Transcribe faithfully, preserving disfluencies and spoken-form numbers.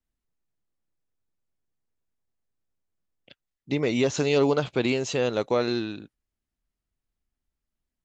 Dime, ¿y has tenido alguna experiencia en la cual